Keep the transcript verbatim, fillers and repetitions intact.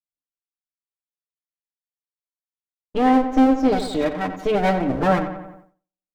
因为经济学它基于理论，